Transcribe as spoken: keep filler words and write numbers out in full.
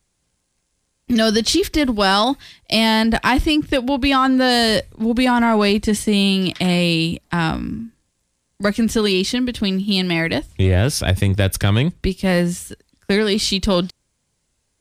No, the Chief did well, and I think that we'll be on the we'll be on our way to seeing a um, reconciliation between he and Meredith. Yes, I think that's coming because clearly she told